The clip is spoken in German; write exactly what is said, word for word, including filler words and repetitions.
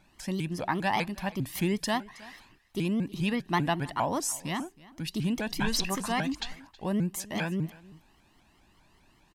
sein Leben so angeeignet hat, den Filter, den hebelt man damit aus, ja, durch die Hintertür sozusagen. Und ähm,